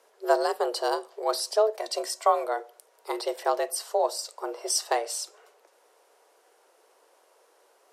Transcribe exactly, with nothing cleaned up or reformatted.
The lavender was still getting stronger, and he felt its force on his face.